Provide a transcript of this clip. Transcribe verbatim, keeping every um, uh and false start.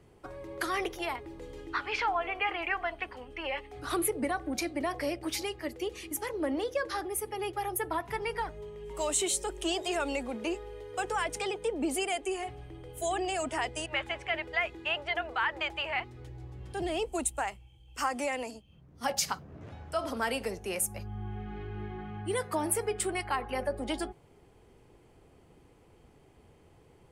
कांड किया है। हमेशा ऑल इंडिया रेडियो बन पे घूमती है, हमसे बिना पूछे बिना कहे कुछ नहीं करती। इस बार मन नहीं किया भागने से पहले एक बार हमसे बात करने का? कोशिश तो की थी हमने गुड्डी, पर तू आजकल इतनी बिजी रहती है, फोन नहीं उठाती, मैसेज का रिप्लाई एक जन्म बाद देती है, तो नहीं पूछ पाए भागे या नहीं। अच्छा, तो अब हमारी गलती है इस पे। मीरा, कौन से बिच्छू ने काट लिया था तुझे जो